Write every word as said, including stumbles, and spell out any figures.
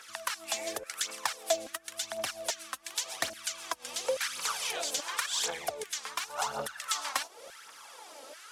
Just say